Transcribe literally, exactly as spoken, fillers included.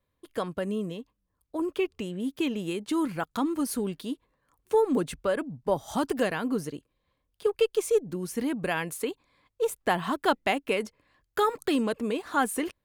company نے ان کے T V کے لیے جو رقم وصول کی وہ مجھ پر بہت گراں گزری کیونکہ کسی دوسرے برانڈ سے اس طرح کا پیکیج کم قیمت میں حاصل